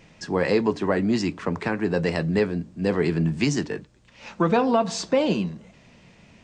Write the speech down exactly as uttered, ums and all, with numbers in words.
were able to write music from country that they had never, never even visited. Ravel loved Spain.